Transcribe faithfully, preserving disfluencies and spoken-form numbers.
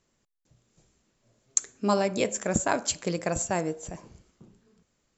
молодец красавчик или красавица